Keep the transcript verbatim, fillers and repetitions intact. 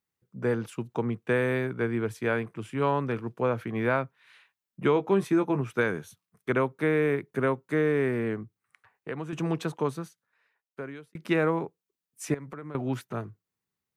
del subcomité de diversidad e inclusión, del grupo de afinidad. Yo coincido con ustedes. Creo que, creo que hemos hecho muchas cosas, pero yo sí quiero, siempre me gusta